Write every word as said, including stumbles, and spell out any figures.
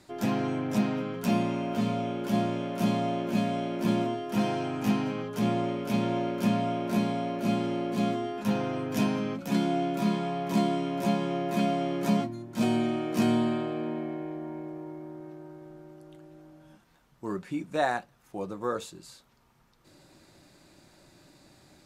We'll repeat that for the verses.